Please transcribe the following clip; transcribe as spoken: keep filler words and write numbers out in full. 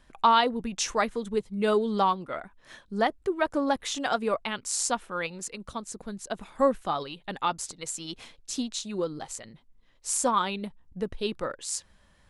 I will be trifled with no longer. Let the recollection of your aunt's sufferings in consequence of her folly and obstinacy teach you a lesson. Sign the papers."